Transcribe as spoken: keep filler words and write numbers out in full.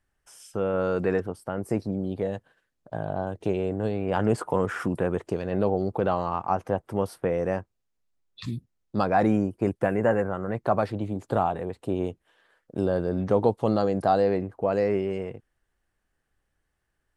eh, delle sostanze chimiche eh, che noi- a noi sconosciute, perché venendo comunque da altre atmosfere, Sì. magari che il pianeta Terra non è capace di filtrare, perché il, il gioco fondamentale per il quale